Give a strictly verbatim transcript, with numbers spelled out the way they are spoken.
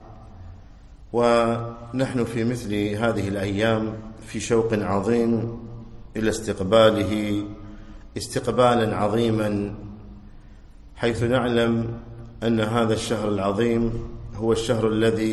ونحن في مثل هذه الأيام في شوق عظيم إلى استقباله استقبالا عظيما، حيث نعلم أن هذا الشهر العظيم هو الشهر الذي